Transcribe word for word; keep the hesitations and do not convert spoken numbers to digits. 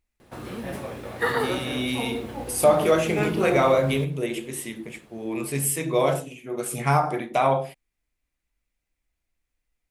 E só que eu achei muito legal a gameplay específica, tipo, não sei se você gosta de jogo assim rápido e tal.